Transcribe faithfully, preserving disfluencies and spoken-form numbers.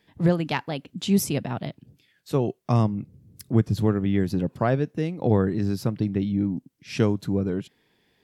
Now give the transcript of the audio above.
really get like juicy about it. So um, with this Word Over Year, is it a private thing or is it something that you show to others?